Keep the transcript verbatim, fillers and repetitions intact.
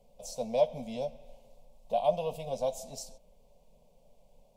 dann merken wir, der andere Fingersatz ist